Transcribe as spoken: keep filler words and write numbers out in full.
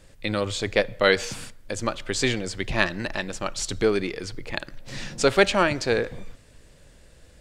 in order to get both as much precision as we can and as much stability as we can. So if we're trying to